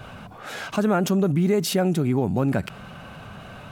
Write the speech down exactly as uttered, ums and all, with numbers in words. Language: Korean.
하지만 좀 더 미래지향적이고 뭔가